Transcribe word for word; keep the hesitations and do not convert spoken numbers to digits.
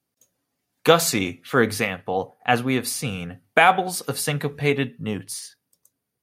Gussie, for example, as we have seen, babbles of syncopated neuts.